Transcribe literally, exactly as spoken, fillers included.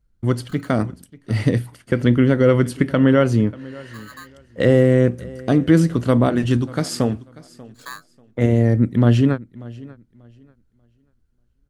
Vou te explicar. É, fica tranquilo que agora eu vou te explicar melhorzinho. É, a empresa que eu trabalho é de educação. É, imagina